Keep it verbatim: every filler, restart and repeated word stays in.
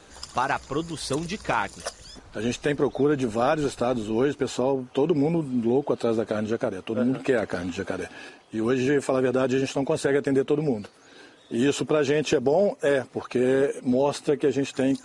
para a produção de carne. A gente tem procura de vários estados hoje, pessoal, todo mundo louco atrás da carne de jacaré, todo uhum. mundo quer a carne de jacaré. E hoje, falar a verdade, a gente não consegue atender todo mundo. E isso pra gente é bom, é, porque mostra que a gente tem